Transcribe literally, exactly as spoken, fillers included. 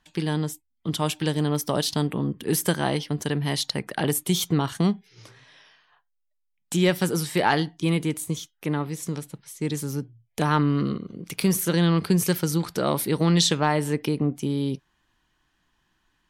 Schauspielern und Schauspielerinnen aus Deutschland und Österreich unter dem Hashtag Alles dicht machen. Die ja fast, also für all jene, die jetzt nicht genau wissen, was da passiert ist, also da haben die Künstlerinnen und Künstler versucht, auf ironische Weise gegen die